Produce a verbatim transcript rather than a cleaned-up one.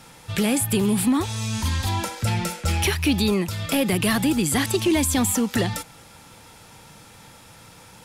Plaisent des mouvements? Curcudine aide à garder des articulations souples.